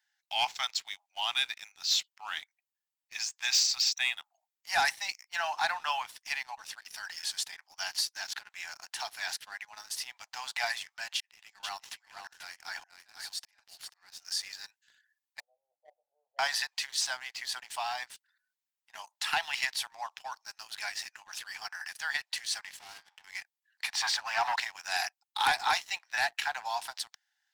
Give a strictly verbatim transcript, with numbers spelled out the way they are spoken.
offense we wanted in the spring. Is this sustainable? Yeah, I think, you know, I don't know if hitting over three thirty is sustainable. That's that's going to be a, a tough ask for anyone on this team. But those guys you mentioned hitting around three hundred, I, I hope that's sustainable for the rest of the season. And guys hit two seventy, two seventy-five, you know, timely hits are more important than those guys hitting over three hundred. If they're hitting two seventy-five and doing it consistently, I'm okay with that. I, I think that kind of offensive